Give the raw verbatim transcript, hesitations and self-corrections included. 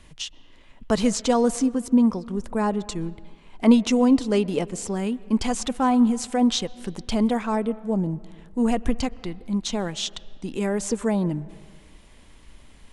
But his jealousy was mingled with gratitude, and he joined Lady Eversley in testifying his friendship for the tender-hearted woman who had protected and cherished the heiress of Raynham.